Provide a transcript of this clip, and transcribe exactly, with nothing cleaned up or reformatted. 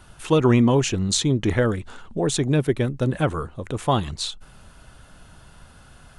Fluttering motions seemed to Harry more significant than ever of defiance.